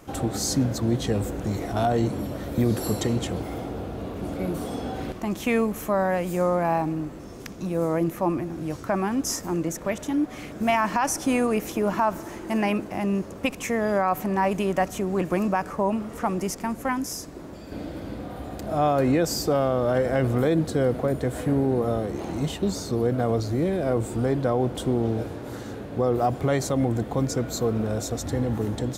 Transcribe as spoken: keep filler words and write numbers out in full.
to seeds which have the high yield potential. Okay. Thank you for your um, your inform your comments on this question. May I ask you if you have a name and picture of an idea that you will bring back home from this conference? Uh, yes, uh, I, I've learned uh, quite a few uh, issues when I was here. I've learned how to well apply some of the concepts on uh, sustainable intensive